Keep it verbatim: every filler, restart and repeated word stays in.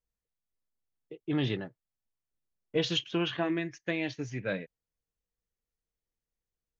Imagina, estas pessoas realmente têm estas ideias.